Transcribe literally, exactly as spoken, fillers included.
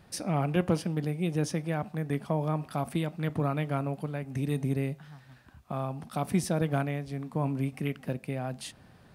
Hundred percent मिलेगी। जैसे कि आपने देखा होगा, हम काफ़ी अपने पुराने गानों को लाइक धीरे धीरे काफ़ी सारे गाने हैं जिनको हम रिक्रिएट करके आज